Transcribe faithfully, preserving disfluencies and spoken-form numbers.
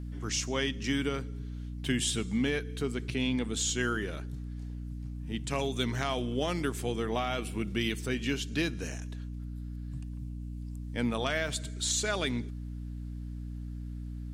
persuade Judah to submit to the king of Assyria. He told them how wonderful their lives would be if they just did that. And the last selling